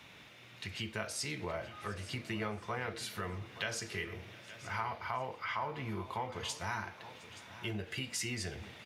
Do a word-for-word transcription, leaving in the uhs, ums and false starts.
to keep that seed wet or to keep the young plants from desiccating. How, how, how do you accomplish that in the peak season?